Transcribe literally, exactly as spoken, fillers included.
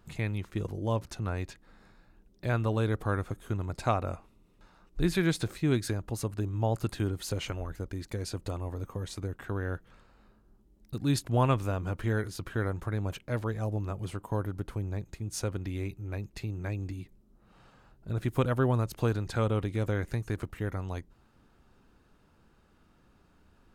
Can You Feel the Love Tonight, and the later part of Hakuna Matata. These are just a few examples of the multitude of session work that these guys have done over the course of their career. At least one of them appear, has appeared on pretty much every album that was recorded between nineteen seventy-eight and nineteen ninety. And if you put everyone that's played in Toto together, I think they've appeared on like